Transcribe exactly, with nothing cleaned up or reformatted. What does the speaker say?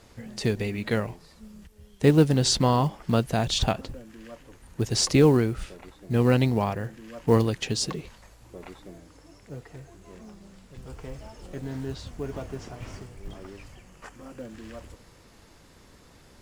to a baby girl. They live in a small, mud-thatched hut with a steel roof, no running water or electricity. Okay. Okay. And then this, what about this house?